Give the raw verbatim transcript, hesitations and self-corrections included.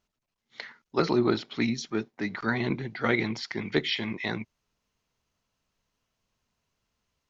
Leslie was pleased with the Grand Dragon's conviction and